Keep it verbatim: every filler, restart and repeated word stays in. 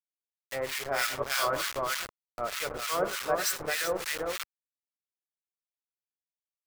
and you have a pond, pond. Uh, you have a pond, lettuce, tomato,